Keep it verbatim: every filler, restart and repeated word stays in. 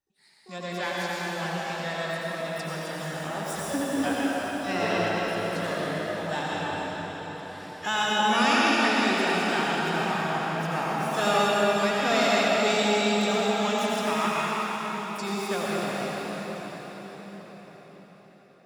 Yeah, there's actually one thing that is pointed towards ourselves. And that. Um, mine actually comes back to trauma as well. So I put when you don't want to talk, do so anyway.